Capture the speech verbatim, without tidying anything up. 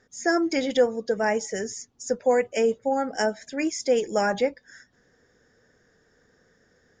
Some digital devices support a form of three-state logic.